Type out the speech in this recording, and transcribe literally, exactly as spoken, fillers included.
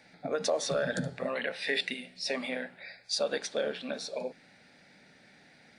But it's also at a burn rate of fifty, same here, so the explosion is over.